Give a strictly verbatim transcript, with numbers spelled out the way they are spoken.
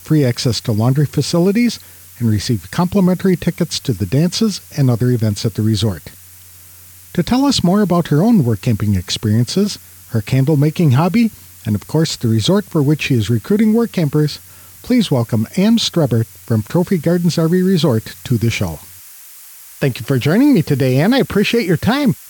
free access to laundry facilities, and receive complimentary tickets to the dances and other events at the resort. To tell us more about her own work camping experiences, her candle-making hobby, and of course the resort for which she is recruiting work campers, please welcome Ann Strebert from Trophy Gardens R V Resort to the show. Thank you for joining me today, Ann. I appreciate your time.